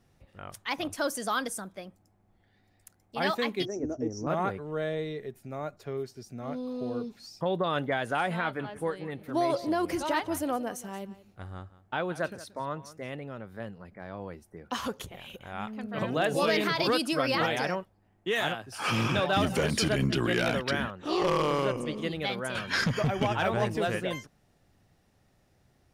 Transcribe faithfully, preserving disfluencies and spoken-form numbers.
No. I think no. Toast is onto something. You know, I think I it's, think it's, it's not Ray, it's not Toast, it's not mm. Corpse. Hold on, guys. I have important Leslie. information. Well, no, because Jack wasn't on that side. Uh-huh. I was at the spawn standing on a vent like I always do. Okay. Uh, Leslie well, then how did you do reactor? I don't. Yeah. I don't, no, that was, this was at the beginning reactor. of the round. This was at the beginning of the round. So I, I don't think Leslie and